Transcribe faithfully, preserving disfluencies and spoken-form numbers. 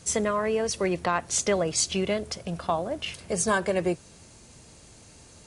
scenarios where you've got still a student in college? It's not going to be